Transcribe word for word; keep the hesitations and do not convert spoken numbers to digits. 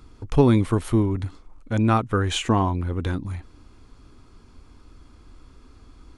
pulling for food, and not very strong, evidently.